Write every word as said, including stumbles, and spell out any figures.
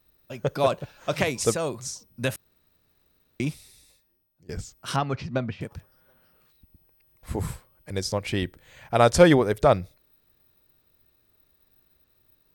Like God. Okay, so, so the yes. How much is membership? Oof, and it's not cheap. And I'll tell you what they've done.